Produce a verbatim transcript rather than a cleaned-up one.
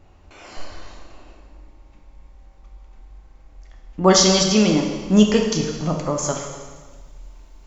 больше не жди меня никаких вопросов.